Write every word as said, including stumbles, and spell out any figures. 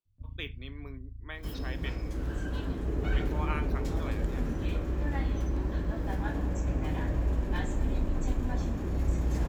ติดนี่มึงแม่งใช้เป็นเป็นข้ออ้างครั้งเท่าไหร่เนี่ย